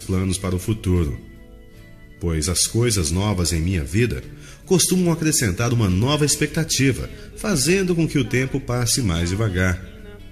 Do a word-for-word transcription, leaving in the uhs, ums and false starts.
planos para o futuro, pois as coisas novas em minha vida costumam acrescentar uma nova expectativa, fazendo com que o tempo passe mais devagar.